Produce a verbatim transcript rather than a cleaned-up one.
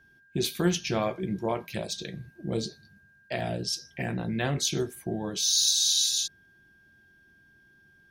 His first job in broadcasting was as an announcer for S